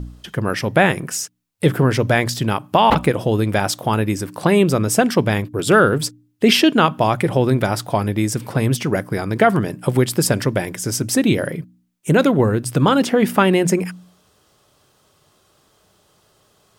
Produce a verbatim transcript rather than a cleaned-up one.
to commercial banks. If commercial banks do not balk at holding vast quantities of claims on the central bank reserves, they should not balk at holding vast quantities of claims directly on the government, of which the central bank is a subsidiary. In other words, the monetary financing